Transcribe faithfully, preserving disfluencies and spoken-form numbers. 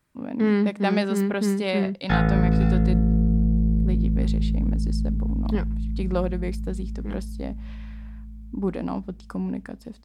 Mm, tak tam je zase mm, prostě mm, i na tom, jak si to ty lidi vyřeší mezi sebou. No. V těch dlouhodobých vztazích to prostě bude, no, po té komunikaci.